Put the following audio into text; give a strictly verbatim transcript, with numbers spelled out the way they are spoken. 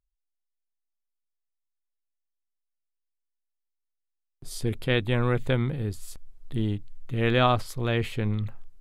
Circadian rhythm is the daily oscillation